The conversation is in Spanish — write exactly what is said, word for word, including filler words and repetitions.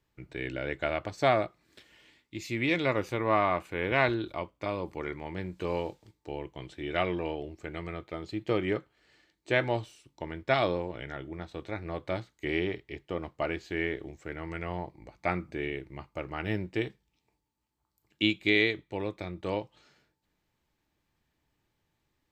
durante la década pasada. Y si bien la Reserva Federal ha optado por el momento por considerarlo un fenómeno transitorio, ya hemos comentado en algunas otras notas que esto nos parece un fenómeno bastante más permanente y que por lo tanto